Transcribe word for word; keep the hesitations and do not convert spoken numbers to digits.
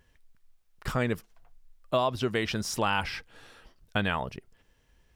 kind of observation slash analogy.